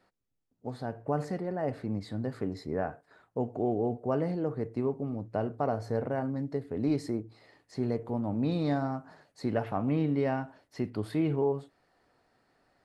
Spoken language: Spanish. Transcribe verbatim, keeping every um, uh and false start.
O sea, ¿cuál sería la definición de felicidad? ¿O, o- o cuál es el objetivo como tal para ser realmente feliz? Si, si la economía, si la familia, si tus hijos.